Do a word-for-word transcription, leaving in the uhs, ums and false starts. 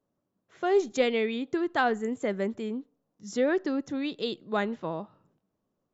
first January two thousand seventeen zero two three eight one four